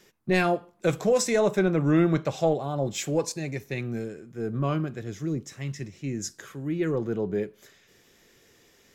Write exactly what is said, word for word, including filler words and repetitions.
Now, of course, the elephant in the room with the whole Arnold Schwarzenegger thing, the, the moment that has really tainted his career a little bit,